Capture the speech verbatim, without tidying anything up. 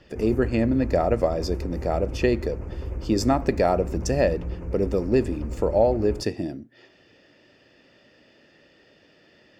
Abraham and the God of Isaac and the God of Jacob. He is not the God of the dead, but of the living, for all live to him.